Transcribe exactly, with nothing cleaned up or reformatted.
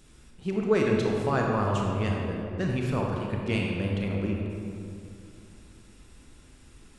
He would wait until five miles from the end, and then he felt that he could gain and maintain a lead.